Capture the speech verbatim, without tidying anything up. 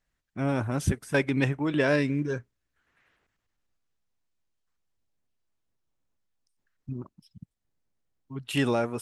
Aham, você consegue mergulhar ainda. O de lá